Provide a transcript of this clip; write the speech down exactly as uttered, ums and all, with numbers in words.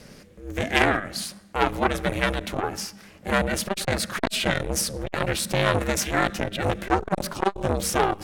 the heirs of what has been handed to us. And especially as Christians, we understand this heritage, and the Pilgrims called themselves